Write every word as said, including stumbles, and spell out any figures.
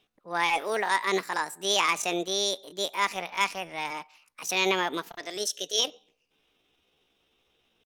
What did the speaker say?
وأقول أنا خلاص دي عشان دي دي آخر آخر عشان أنا ما ما فاضليش كتير.